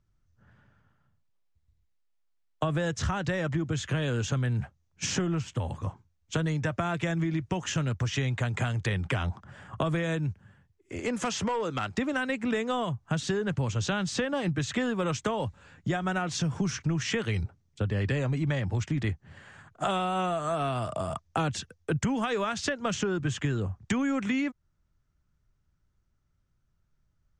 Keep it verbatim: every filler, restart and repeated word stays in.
Og været træt af at blive beskrevet som en sølvstalker. Sådan en, der bare gerne ville i bukserne på Shane Cancang dengang. Og være en, en forsmået mand. Det vil han ikke længere have siddende på sig. Så han sender en besked, hvor der står, jamen altså, husk nu Sherin. Så det er i dag om imam, husk lige det. Uh, uh, at du har jo også sendt mig søde beskeder. Du er jo lige...